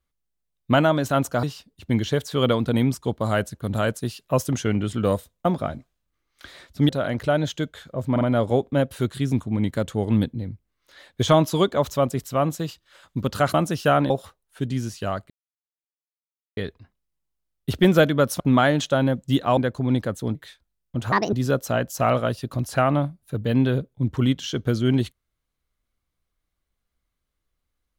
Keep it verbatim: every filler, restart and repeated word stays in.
Mein Name ist Ansgar Heizig, ich bin Geschäftsführer der Unternehmensgruppe Heizig und Heizig aus dem schönen Düsseldorf am Rhein. Zum Mittag ein kleines Stück auf meiner Roadmap für Krisenkommunikatoren mitnehmen. Wir schauen zurück auf zwanzig zwanzig und betrachten zwanzig Jahre auch für dieses Jahr gelten. Ich bin seit über zwanzig Meilensteine die Augen der Kommunikation und habe in dieser Zeit zahlreiche Konzerne, Verbände und politische Persönlichkeiten